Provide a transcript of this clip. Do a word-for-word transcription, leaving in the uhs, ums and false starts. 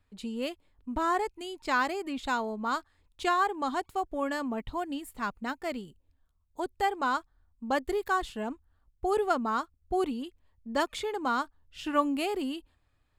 જીએ ભારતની ચારે દિશાઓમાં ચાર મહત્ત્વપૂર્ણ મઠોની સ્થાપના કરી, ઉત્તરમાં બદ્રિકાશ્રમ, પૂર્વમાં પુરી, દક્ષિણમાં શૃંગેરી